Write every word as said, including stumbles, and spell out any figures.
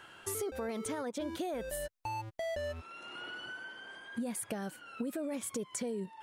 Super intelligent kids. Yes, Gov, we've arrested two.